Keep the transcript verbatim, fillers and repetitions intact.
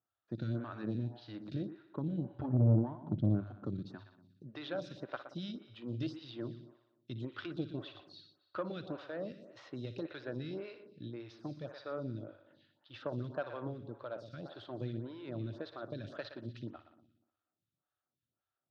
C'est quand même un élément qui est clé. Comment on pollue moins quand on a un groupe comme le tien? Déjà, ça fait partie d'une décision et d'une prise de conscience. Comment a-t-on fait? C'est il y a quelques années, les cent personnes qui forment l'encadrement de Colas Rail se sont réunies et on a fait ce qu'on appelle la fresque du climat.